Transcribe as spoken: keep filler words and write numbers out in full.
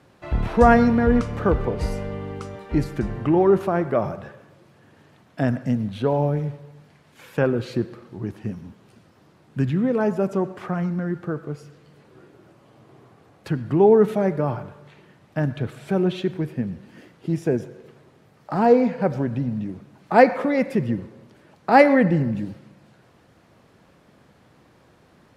primary purpose is to glorify God and enjoy fellowship with Him. Did you realize that's our primary purpose? To glorify God and to fellowship with Him. He says, I have redeemed you. I created you. I redeemed you.